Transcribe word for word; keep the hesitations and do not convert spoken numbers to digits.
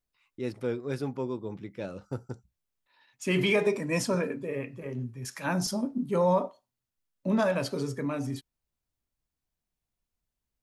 y es, pe- es un poco complicado. Sí, fíjate que en eso de- de- del descanso, yo, una de las cosas que más disfruto